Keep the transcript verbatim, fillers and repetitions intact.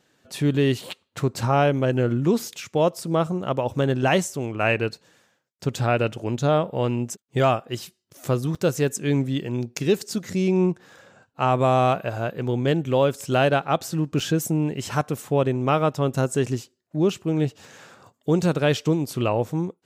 natürlich total meine Lust, Sport zu machen, aber auch meine Leistung leidet total darunter. Und ja, ich versuche das jetzt irgendwie in den Griff zu kriegen, aber äh, im Moment läuft es leider absolut beschissen. Ich hatte vor, den Marathon tatsächlich ursprünglich unter drei Stunden zu laufen.